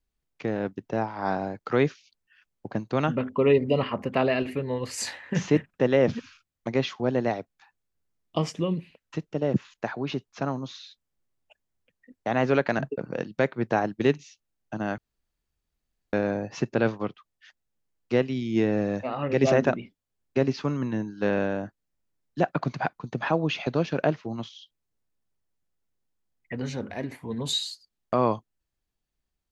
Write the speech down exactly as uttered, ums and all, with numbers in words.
بتاع كرويف وكانتونا. باك ده انا حطيت عليه ألفين ونص. ستة آلاف ما جاش ولا لاعب. اصلا ستة آلاف تحويشة سنة ونص. يعني عايز اقول لك انا الباك بتاع البليدز انا ستة آلاف برضو. جالي آه، يا جالي ارجع ساعتها دي. جالي سون من ال لا كنت بح... كنت محوش حداشر ألف ونص. حداشر ألف ونص. اه